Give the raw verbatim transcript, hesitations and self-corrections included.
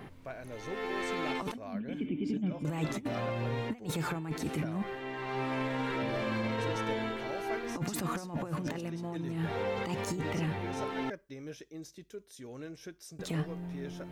Bei einer so großen Nachfrage sind auch δεν είχε χρώμα κίτρινο, όπως το χρώμα που έχουν τα λεμόνια, τα κύτταρα.